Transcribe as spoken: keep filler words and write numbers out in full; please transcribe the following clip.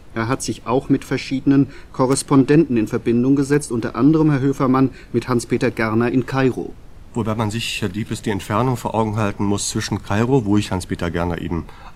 Er hat sich auch mit verschiedenen Korrespondenten in Verbindung gesetzt, unter anderem, Herr Höfermann, mit Hans-Peter Gerner in Kairo. Wobei man sich, Herr Diepes, die Entfernung vor Augen halten muss zwischen Kairo, wo ich Hans-Peter Gerner eben